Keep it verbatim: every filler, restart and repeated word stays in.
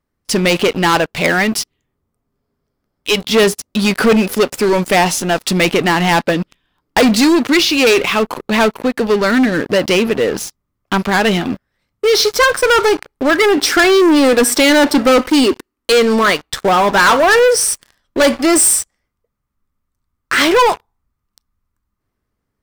to make it not apparent. It just, you couldn't flip through them fast enough to make it not happen. I do appreciate how how quick of a learner that David is. I'm proud of him. Yeah, she talks about, like, we're going to train you to stand up to Bo Peep in, like, twelve hours? Like, this... I don't...